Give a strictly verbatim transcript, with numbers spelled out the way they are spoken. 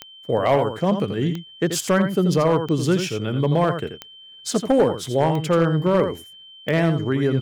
For our company, it strengthens our position in the market, supports long-term growth, and reinforces